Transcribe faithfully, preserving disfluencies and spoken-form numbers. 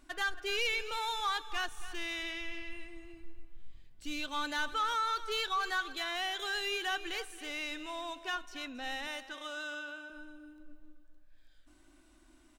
d'un timon à casser. Tire en avant, tire en arrière, il a blessé mon quartier maître.